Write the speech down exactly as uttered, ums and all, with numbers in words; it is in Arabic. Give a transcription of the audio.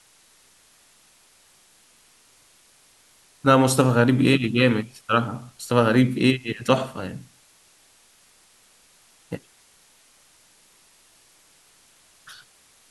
لا، مصطفى غريب ايه جامد صراحة، مصطفى غريب ايه تحفة يعني.